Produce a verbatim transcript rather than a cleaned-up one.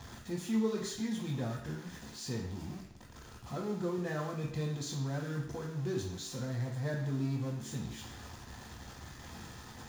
"If you will excuse me, doctor," said he, "I will go now and attend to some rather important business that I have had to leave unfinished."